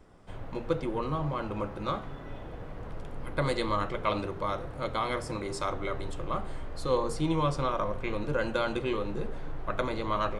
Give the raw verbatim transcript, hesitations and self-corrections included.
முப்பத்தி ஒன்றாம் ஆண்டு மட்டும்தான் வட்டமேஜை மாநாட்டில் கலந்திருப்பார் காங்கிரஸினுடைய சார்பில் அப்படின்னு சொல்லலாம். ஸோ சீனிவாசனார் அவர்கள் வந்து ரெண்டு ஆண்டுகள் வந்து வட்டமேஜை மாநாட்டில்